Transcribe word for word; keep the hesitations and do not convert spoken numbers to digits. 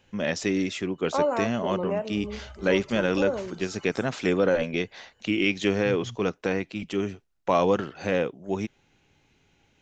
हम ऐसे ही शुरू कर सकते Olá, हैं, meu और nome é उनकी Aline e eu लाइफ में अलग tinha अलग, जैसे antes. कहते हैं ना, फ्लेवर आएंगे। कि एक जो है उसको लगता है कि जो पावर है वो ही